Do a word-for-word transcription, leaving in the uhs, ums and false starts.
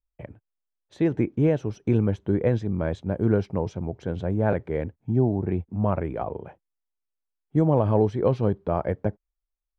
Silti Jeesus ilmestyi ensimmäisenä ylösnousemuksensa jälkeen juuri Marialle. Jumala halusi osoittaa, että